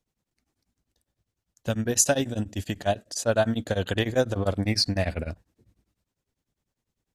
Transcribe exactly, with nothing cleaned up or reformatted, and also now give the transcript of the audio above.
També s'ha identificat ceràmica grega de vernís negre.